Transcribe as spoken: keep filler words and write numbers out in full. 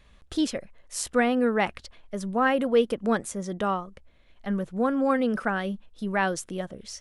Peter sprang erect, as wide awake at once as a dog, and with one warning cry he roused the others.